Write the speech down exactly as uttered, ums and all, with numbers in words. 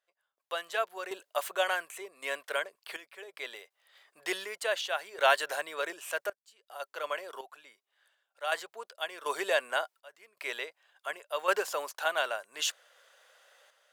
पंजाबवरील अफगाणांचे नियंत्रण खिळखिळे केले. दिल्लीच्या शाही राजधानीवरील सततची आक्रमणे रोखली. राजपूत आणि रोहिल्यांना अधीन केले आणि अवध संस्थानाला निष्